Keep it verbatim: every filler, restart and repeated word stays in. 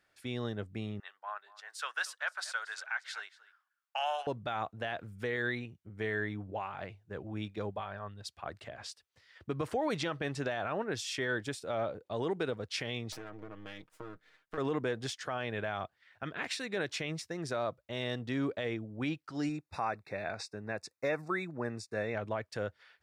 feeling of being in bondage. And so this episode is actually all about that very, very why that we go by on this podcast. But before we jump into that, I want to share just a, a little bit of a change that I'm going to make for, for a little bit, just trying it out. I'm actually going to change things up and do a weekly podcast, and that's every Wednesday. I'd like to